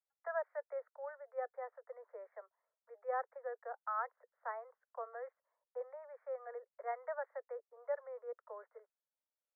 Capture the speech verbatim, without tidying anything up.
പത്ത് വർഷത്തെ സ്കൂൾ വിദ്യാഭ്യാസത്തിന് ശേഷം വിദ്യാർത്ഥികൾക്ക് ആർട്സ്, സയൻസ്, കൊമേഴ്സ് എന്നീ വിഷയങ്ങളിൽ രണ്ട് വർഷത്തെ ഇന്റർമീഡിയറ്റ് കോഴ്സിൽ